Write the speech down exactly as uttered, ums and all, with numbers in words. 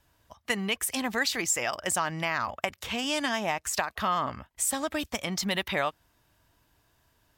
The Knix Anniversary Sale is on now at K N I X dot com. Celebrate the intimate apparel